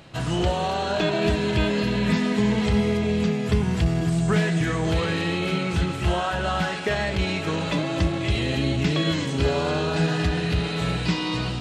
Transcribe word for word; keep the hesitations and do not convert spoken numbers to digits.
Spread your wings and fly like an eagle.